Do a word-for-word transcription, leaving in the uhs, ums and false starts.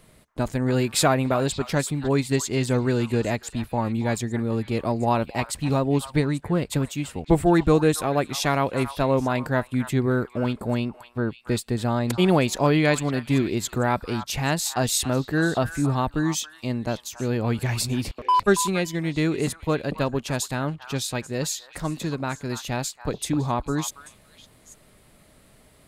Nothing really exciting about this, but trust me, boys, this is a really good X P farm. You guys are going to be able to get a lot of X P levels very quick, so it's useful. Before we build this, I'd like to shout out a fellow Minecraft YouTuber, oink oink, for this design. Anyways, all you guys want to do is grab a chest, a smoker, a few hoppers, and that's really all you guys need. First thing you guys are going to do is put a double chest down, just like this. Come to the back of this chest, put two hoppers.